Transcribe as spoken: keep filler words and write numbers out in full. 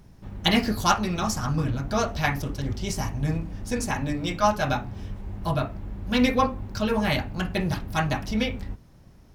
อันนี้คือคอร์สหนึ่งเนาะสามหมื่นแล้วก็แพงสุดจะอยู่ที่แสนหนึ่งซึ่งแสนหนึ่งนี่ก็จะแบบเอาแบบไม่นึกว่าเขาเรียกว่าไงอ่ะมันเป็นดัดฟันแบบที่ไม่